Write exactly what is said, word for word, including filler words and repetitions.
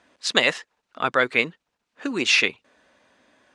"Smith," I broke in, "who is she?"